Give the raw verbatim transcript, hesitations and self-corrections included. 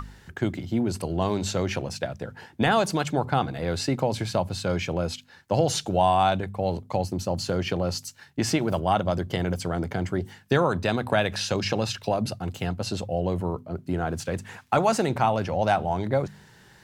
kooky. He was the lone socialist out there. Now it's much more common. A O C calls herself a socialist. The whole squad calls, calls themselves socialists. You see it with a lot of other candidates around the country. There are Democratic socialist clubs on campuses all over the United States. I wasn't in college all that long ago.